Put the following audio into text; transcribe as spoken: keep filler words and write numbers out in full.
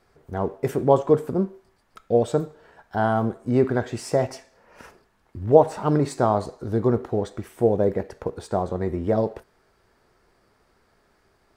Now, if it was good for them, awesome. Um, you can actually set what, how many stars they're going to post before they get to put the stars on either Yelp